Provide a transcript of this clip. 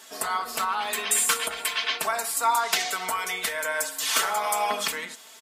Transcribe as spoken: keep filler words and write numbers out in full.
Southside, West side, get the money, yeah, that's for sure. Streets.